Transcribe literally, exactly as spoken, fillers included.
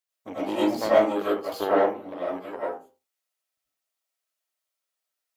Und die Lebenswandel der Person im Lande auf.